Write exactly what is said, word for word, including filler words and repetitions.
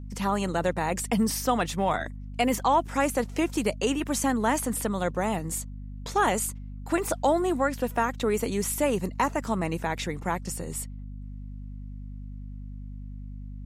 Italian leather bags, and so much more. And is all priced at fifty to eighty percent less than similar brands. Plus, Quince only works with factories that use safe and ethical manufacturing practices.